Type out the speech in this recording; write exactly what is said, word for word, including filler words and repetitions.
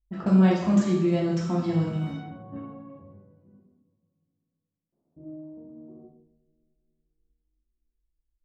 Comment elle contribue à notre environnement.